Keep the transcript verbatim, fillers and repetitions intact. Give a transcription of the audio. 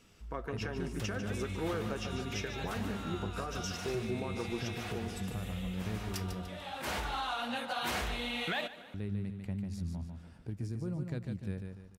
По окончании печати закроет датчик наличия бумаги и покажет, что бумага вышла полностью. Perché se voi non capite